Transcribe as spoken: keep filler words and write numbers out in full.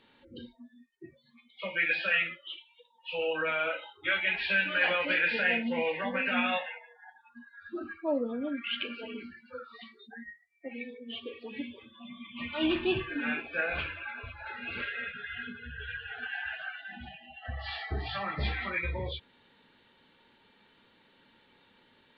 Probably the same for uh, Jorgensen, may well be the same for Rommedahl. And uh, Sorensen putting the ball.